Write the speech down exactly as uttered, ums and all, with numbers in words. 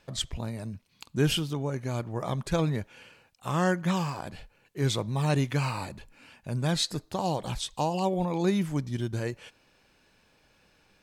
God's plan. This is the way God works. I'm telling you, our God is a mighty God. And that's the thought. That's all I want to leave with you today.